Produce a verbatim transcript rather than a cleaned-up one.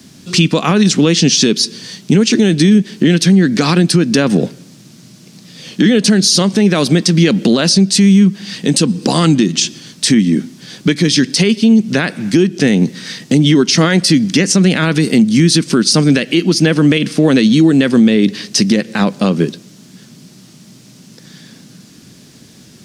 people, out of these relationships, you know what you're going to do? You're going to turn your God into a devil. You're going to turn something that was meant to be a blessing to you into bondage to you. Because you're taking that good thing and you are trying to get something out of it and use it for something that it was never made for and that you were never made to get out of it.